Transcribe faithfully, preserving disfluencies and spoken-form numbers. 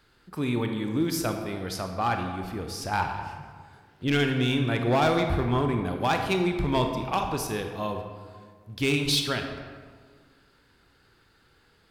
When you lose something or somebody, you feel sad. You know what I mean? Like, why are we promoting that? Why can't we promote the opposite of gain strength?